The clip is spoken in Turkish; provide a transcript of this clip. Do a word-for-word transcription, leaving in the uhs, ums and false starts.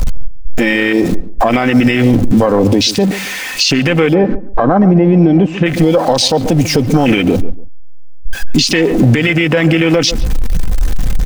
Ee, anneannemin evi var orada işte. Şeyde böyle anneannemin evinin önünde sürekli böyle asfaltta bir çökme oluyordu. İşte belediyeden geliyorlar.